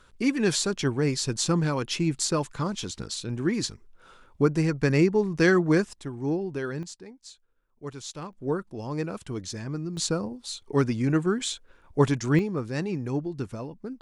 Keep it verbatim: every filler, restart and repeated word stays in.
Even if such a race had somehow achieved self-consciousness and reason, would they have been able therewith to rule their instincts, or to stop work long enough to examine themselves, or the universe, or to dream of any noble development?